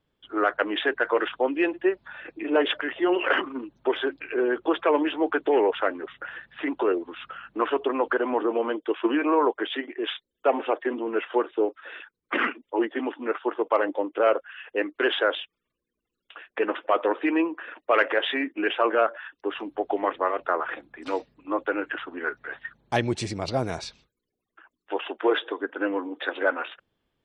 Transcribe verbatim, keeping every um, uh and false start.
la camiseta correspondiente, y la inscripción pues eh, cuesta lo mismo que todos los años, cinco euros. Nosotros no queremos de momento subirlo, lo que sí estamos haciendo un esfuerzo, o hicimos un esfuerzo para encontrar empresas que nos patrocinen para que así le salga pues un poco más barata a la gente y no, no tener que subir el precio. Hay muchísimas ganas. Por supuesto que tenemos muchas ganas.